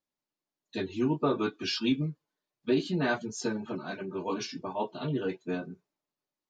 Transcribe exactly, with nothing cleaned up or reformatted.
Denn hierüber wird beschrieben, welche Nervenzellen von einem Geräusch überhaupt angeregt werden.